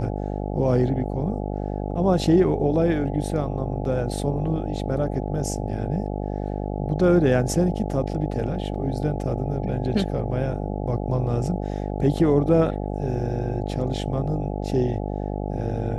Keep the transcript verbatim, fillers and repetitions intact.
O ayrı bir konu. Ama şeyi o olay örgüsü anlamında yani sonunu hiç merak etmezsin yani. Bu da öyle yani seninki tatlı bir telaş. O yüzden tadını bence çıkarmaya bakman lazım. Peki orada e, çalışmanın şeyi e,